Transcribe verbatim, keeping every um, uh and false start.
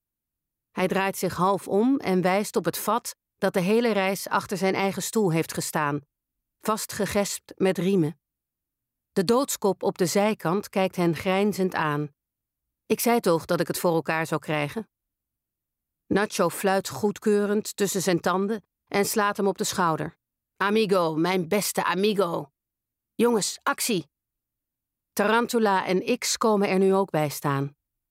Hij draait zich half om en wijst op het vat dat de hele reis achter zijn eigen stoel heeft gestaan, vastgegespt met riemen. De doodskop op de zijkant kijkt hen grijnzend aan. Ik zei toch dat ik het voor elkaar zou krijgen? Nacho fluit goedkeurend tussen zijn tanden en slaat hem op de schouder. Amigo, mijn beste amigo. Jongens, actie! Tarantula en X komen er nu ook bij staan.